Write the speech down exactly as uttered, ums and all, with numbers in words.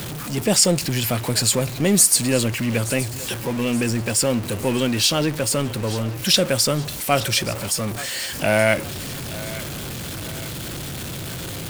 Il n'y a personne qui est obligé de faire quoi que ce soit. Même si tu vis dans un club libertin, tu n'as pas besoin de baiser avec personne, tu n'as pas besoin d'échanger avec personne, tu n'as pas besoin de toucher à personne, puis de faire toucher par personne. Euh,